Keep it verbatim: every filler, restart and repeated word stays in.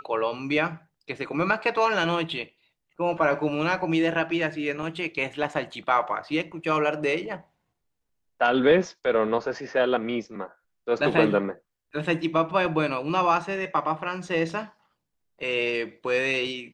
Colombia, que se come más que todo en la noche, como para como una comida rápida así de noche, que es la salchipapa. ¿Sí he escuchado hablar de ella? Tal vez, pero no sé si sea la misma. Entonces La, tú sal- cuéntame. la salchipapa es, bueno, una base de papa francesa, eh, puede ir